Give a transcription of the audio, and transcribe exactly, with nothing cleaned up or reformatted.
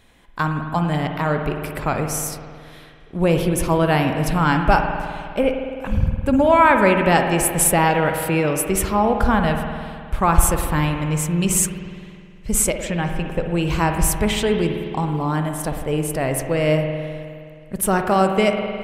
um, on the Arabic coast where he was holidaying at the time. But it, the more I read about this, the sadder it feels. This whole kind of price of fame and this misperception I think that we have, especially with online and stuff these days, where it's like, oh, they're